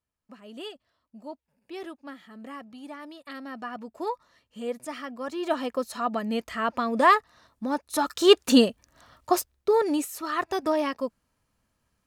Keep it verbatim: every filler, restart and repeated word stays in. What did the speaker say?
भाइले गोप्य रूपमा हाम्रा बिरामी आमाबाबुको हेरचाह गरिरहेको छ भन्ने थाहा पाउँदा म चकित थिएँ। कस्तो निस्वार्थ दयाको!